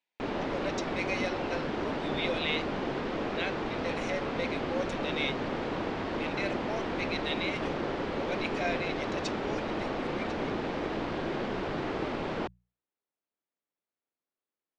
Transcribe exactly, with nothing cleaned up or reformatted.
ko natti mbegayal ngal ɗuɗi violet natɗi nder hen mbege goto danejo e nder on mbege danejo o waɗi kareji tati goɗi nder ɗuɗi